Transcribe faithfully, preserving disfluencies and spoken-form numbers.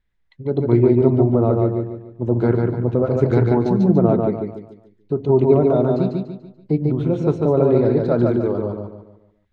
ठीक है, तो भैया एकदम मुंह बना के, मतलब घर मतलब ऐसे घर पहुंचे मुंह बना के। तो थोड़ी देर बाद नाना जी एक दूसरा सस्ता वाला ले आए, चालीस रुपए वाला।